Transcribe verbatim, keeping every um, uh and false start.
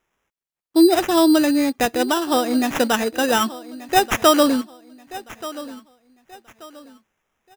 Kung yung asawa mo lang yung nagtatrabaho, eh nasa bahay ka lang, that's totally, that's totally, that's totally.